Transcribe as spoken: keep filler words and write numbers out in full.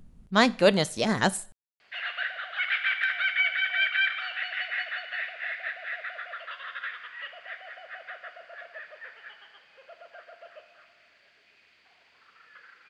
My goodness, yes.